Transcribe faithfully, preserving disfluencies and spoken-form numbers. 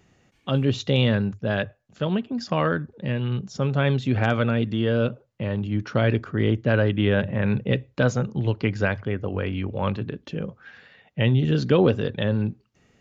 understand that filmmaking's hard, and sometimes you have an idea and you try to create that idea and it doesn't look exactly the way you wanted it to. And you just go with it. And